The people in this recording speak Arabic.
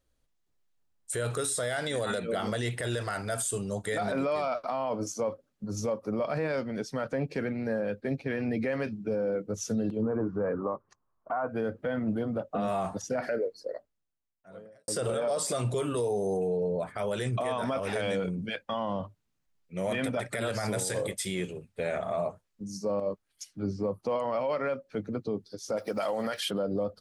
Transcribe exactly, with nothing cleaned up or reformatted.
فيها قصة يعني، يعني ولا عمال يتكلم عن نفسه انه لا، جامد اللي وكده؟ هو اه بالظبط بالظبط، اللي هو هي من اسمها تنكر ان تنكر اني جامد، آه، بس مليونير ازاي، اللي هو قاعد فاهم بيمدح في نفسه، اه، بس هي حلوه بصراحه. انا وهي بحس الراب صغيره. اصلا كله حوالين اه كده، مدح. حوالين ان بي... اه إن هو انت بيمدح في بتتكلم عن نفسه. نفسك كتير وبتاع. اه. بالظبط بالظبط، هو هو الراب فكرته تحسها كده او نكش بقى، اللي هو